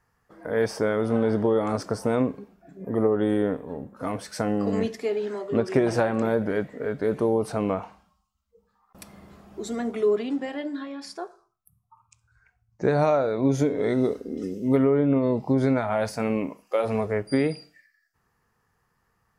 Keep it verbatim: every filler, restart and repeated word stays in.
ეს უზმეს ბოიანს კასნამ გლორი გამსკსან კომიტკერი მოგლორი მეტკერი საიმად ეტო ცამა უზმენ გლორინ ბერენ ჰაიასტა დეჰა უზ გლორინ კუზინა ჰაიასტან ყაზმაკეპი